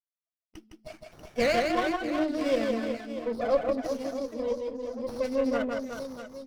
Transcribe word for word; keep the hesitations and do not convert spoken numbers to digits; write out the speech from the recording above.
Grant Museum is open to visitors in the summer months.